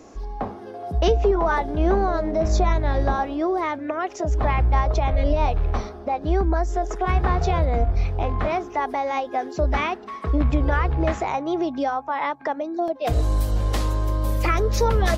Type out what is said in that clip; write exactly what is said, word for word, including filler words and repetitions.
If you are new on this channel or you have not subscribed our channel yet, then you must subscribe our channel and press the bell icon so that you do not miss any video of our upcoming hotels. Thanks for watching.